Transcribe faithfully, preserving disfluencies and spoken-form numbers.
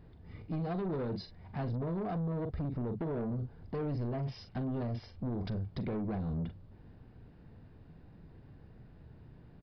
In other words, as more and more people are born, there is less and less water to go round.